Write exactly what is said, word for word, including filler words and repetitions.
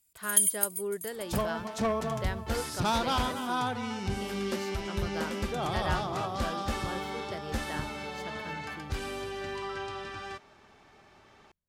ꯊꯥꯟꯖꯚꯨꯔꯗ ꯂꯩꯕ temple complex ꯑꯁꯤ ꯏꯪ ꯂꯤꯁꯤꯡ ꯑꯃꯒ ꯇꯔꯥꯃꯥꯄꯜ ꯃꯔꯐꯨꯇꯔꯦꯠꯇ ꯁꯛꯈꯪꯈꯤ꯫